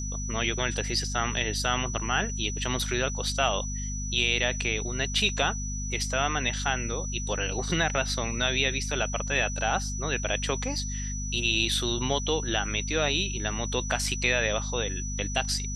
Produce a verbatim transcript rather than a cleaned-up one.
¿no? Yo con el taxista estábamos, estábamos normal y escuchamos ruido al costado. Y era que una chica estaba manejando y por alguna razón no había visto la parte de atrás, ¿no? Del parachoques y su moto la metió ahí y la moto casi queda debajo del, del taxi.